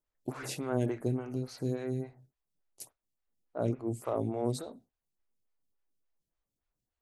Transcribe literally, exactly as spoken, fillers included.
Uy, marica, no lo sé. Algo famoso.